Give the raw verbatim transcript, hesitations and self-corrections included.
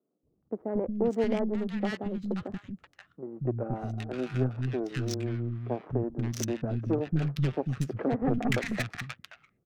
Et ça allait au-delà de l'histoire d'Harry Potter. N'hésitez pas à nous dire ce que vous pensez de ce débat qui reste un petit peu compliqué comme ça.